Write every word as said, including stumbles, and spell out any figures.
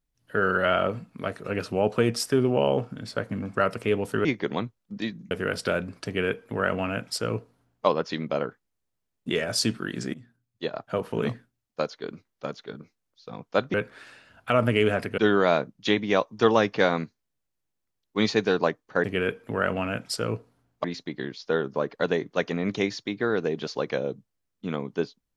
or uh, like I guess wall plates through the wall, so I can route the cable through Be it a good one. The- through a stud to get it where I want it. So Oh, that's even better. yeah, super easy. Yeah. Hopefully, No, that's good. That's good. So that'd be but I don't think I would have to go they're uh J B L. They're like um when you say they're like to party get it where I want it. So speakers, they're like are they like an in-case speaker? Or are they just like a you know this